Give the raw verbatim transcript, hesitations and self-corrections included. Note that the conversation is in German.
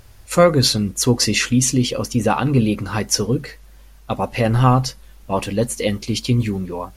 Ferguson zog sich schließlich aus dieser Angelegenheit zurück, aber Panhard baute letztendlich den Junior.